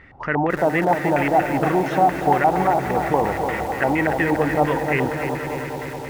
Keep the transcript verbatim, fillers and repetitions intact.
Mujer muerta de nacionalidad rusa por arma de fuego. También ha sido encontrado en